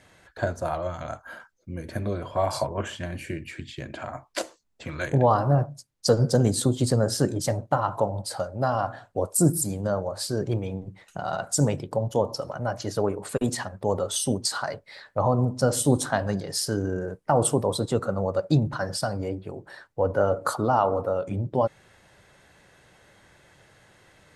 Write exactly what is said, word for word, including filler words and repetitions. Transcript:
太杂乱了，每天都得花好多时间去去检查，挺累的。哇，那整整理数据真的是一项大工程。那我自己呢，我是一名呃自媒体工作者嘛，那其实我有非常多的素材，然后这素材呢也是到处都是，就可能我的硬盘上也有，我的 cloud 我的云端